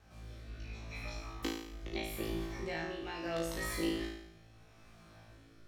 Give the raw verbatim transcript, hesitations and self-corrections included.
Let's see. Do I meet my goals to sleep?